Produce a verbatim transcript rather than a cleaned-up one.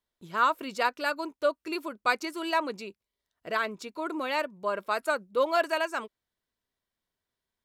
ह्या फ्रिजाक लागून तकली फुटपाचीच उरल्या म्हजी. रांदचीकूड म्हळ्यार बर्फाचो दोंगर जाला सामको!